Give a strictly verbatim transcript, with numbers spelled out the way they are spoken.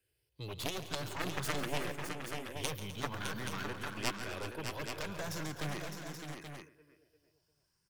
مجھے یہ plate form پسند نہیں ہے۔ یہ ویڈیو بنانے والے تبلیغ کاروں کو بہت کم پیسے دیتے ہیں۔